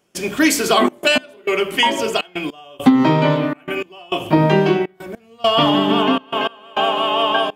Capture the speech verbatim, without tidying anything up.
increases, our affairs will go to pieces. I'm in love. I'm in love. I'm in love.